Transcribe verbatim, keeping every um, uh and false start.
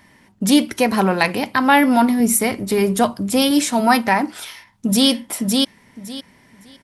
জিতকে ভালো লাগে। আমার মনে হয়েছে যে য- যেই সময়টায় জিত জিত